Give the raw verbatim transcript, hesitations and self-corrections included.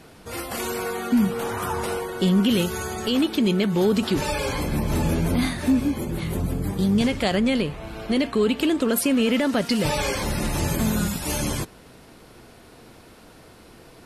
എങ്കിലേ എനിക്ക് നിന്നെ ബോധിക്കൂ. ഇങ്ങനെ കരഞ്ഞാലേ നിനക്കൊരിക്കലും തുളസിയെ നേരിടാൻ പറ്റില്ല.